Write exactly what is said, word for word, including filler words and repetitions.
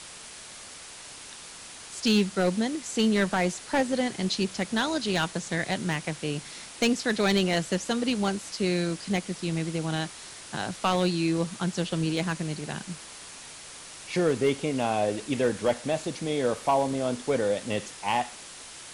Steve Grobman, Senior Vice President and Chief Technology Officer at McAfee. Thanks for joining us. If somebody wants to connect with you, maybe they want to uh, follow you on social media, how can they do that? Sure, they can uh, either direct message me or follow me on Twitter, and it's at